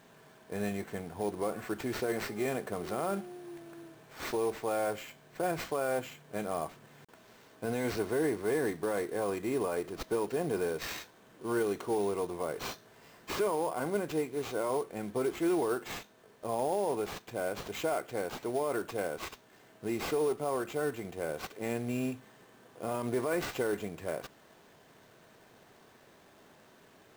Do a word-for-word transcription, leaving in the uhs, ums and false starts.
And then you can hold the button for two seconds again. It comes on, slow flash, fast flash, and off. And there's a very, very bright L E D light that's built into this really cool little device. So I'm going to take this out and put it through the works. All this test, the shock test, the water test, the solar power charging test, and the um, device charging test.